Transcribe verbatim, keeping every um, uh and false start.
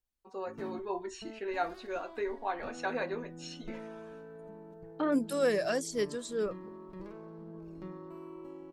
做就若无其事的样子去跟他对话，然后想想就很气。嗯，对，而且就是